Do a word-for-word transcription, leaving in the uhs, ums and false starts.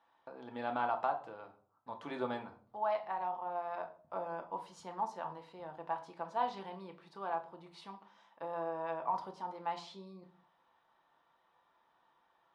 Elle met la main à la pâte euh, dans tous les domaines. Ouais, alors euh, euh, officiellement, c'est en effet euh, réparti comme ça. Jérémy est plutôt à la production, euh, entretien des machines.